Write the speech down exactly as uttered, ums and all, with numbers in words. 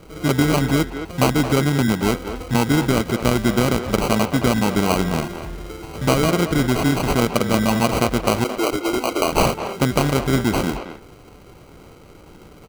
Mobil anggrek, mobil ganu menyebut, mobil beakitar gedar bersama tiga mobil lainnya. Bayar retribusi sesuai Perda Nomor satu Tahun dua ribu lima belas tentang retribusi.